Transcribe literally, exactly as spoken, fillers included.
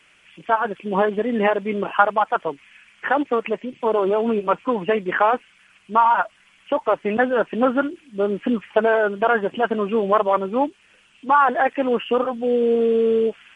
مساعدة المهاجرين الهاربين من محارباتهم. خمسة وثلاثين يورو يومي مصروف جيبي خاص مع شقة في النزل في النزل بصنف درجة ثلاثة نجوم وأربعة نجوم مع الأكل والشرب و...